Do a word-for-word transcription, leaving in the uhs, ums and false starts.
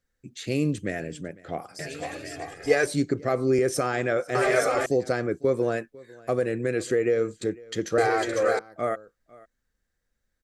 change management costs. Yes, you could probably assign a, a full-time equivalent of an administrative to, to track or, or